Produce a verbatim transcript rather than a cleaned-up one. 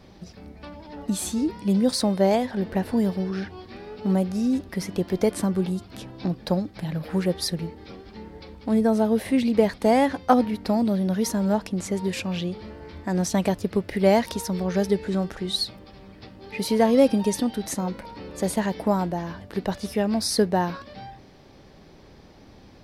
Ici, les murs sont verts, le plafond est rouge. On m'a dit que c'était peut-être symbolique, on tend vers le rouge absolu. On est dans un refuge libertaire, hors du temps, dans une rue Saint-Maur qui ne cesse de changer. Un ancien quartier populaire qui s'embourgeoise de plus en plus. Je suis arrivée avec une question toute simple. Ça sert à quoi un bar, et plus particulièrement ce bar ?